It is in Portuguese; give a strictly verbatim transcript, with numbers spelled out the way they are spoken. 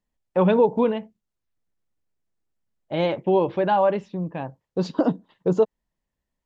É o Rengoku, né? É, pô, foi da hora esse filme, cara. Eu sou, eu sou